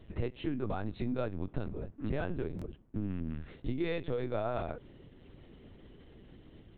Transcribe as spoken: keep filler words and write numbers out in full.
대출도 많이 증가하지 못하는 거예요. 제한적인 거죠. 음. 이게 저희가